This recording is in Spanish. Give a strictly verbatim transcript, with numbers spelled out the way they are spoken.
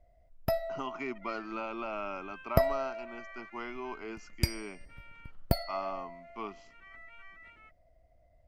Ok, la, la, la trama en este juego es que, um, pues,